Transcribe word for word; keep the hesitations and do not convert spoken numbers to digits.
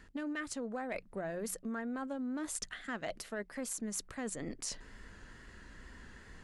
No matter where it grows, my mother must have it for a Christmas present.